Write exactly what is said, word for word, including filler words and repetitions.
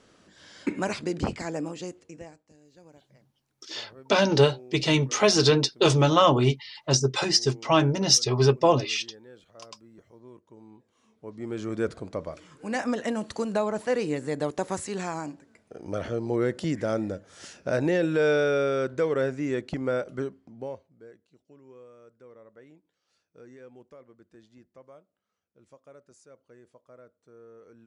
Banda became president of Malawi as the post of prime minister was abolished. ونأمل إنه تكون دورة ثرية زيادة وتفاصيلها عندك. مرحبا أكيد عندنا. هنا الدورة هذه كما بون يقولوا الدورة أربعين هي مطالبة بالتجديد طبعا. الفقرات السابقة هي فقرات